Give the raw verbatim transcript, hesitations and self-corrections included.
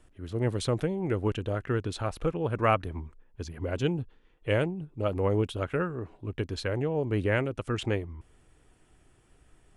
He was looking for something of which a doctor at this hospital had robbed him, as he imagined, and, not knowing which doctor, looked at this annual and began at the first name.